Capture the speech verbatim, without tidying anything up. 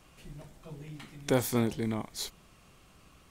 If you not believed in yourself. Definitely not.